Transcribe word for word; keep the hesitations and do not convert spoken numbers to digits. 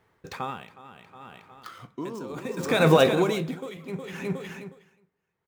the time. Ooh. So it's kind of like, what are you doing?